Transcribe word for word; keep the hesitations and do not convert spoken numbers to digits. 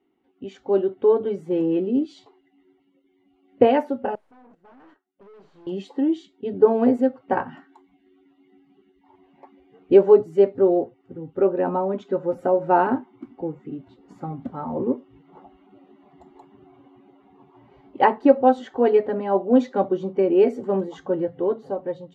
Escolho todos eles, peço para salvar registros e dou um executar. Eu vou dizer para o pro programa onde que eu vou salvar, Covid São Paulo. Aqui eu posso escolher também alguns campos de interesse, vamos escolher todos, só para a gente